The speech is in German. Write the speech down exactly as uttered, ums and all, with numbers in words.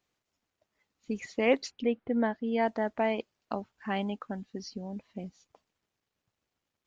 Sich selbst legte Maria dabei auf keine Konfession fest.